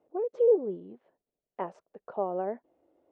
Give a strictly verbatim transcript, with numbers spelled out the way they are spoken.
"Where do you live?" asked the caller.